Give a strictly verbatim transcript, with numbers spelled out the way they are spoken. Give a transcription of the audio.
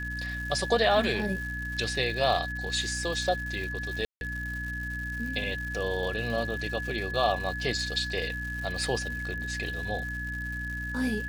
まあ、そこであはいはるい。女性がこう失踪したっていうことで、うん。えーっと、レオナルド・ディカプリオが、まあ、刑事としてあの捜査に行くんですけれども、はい。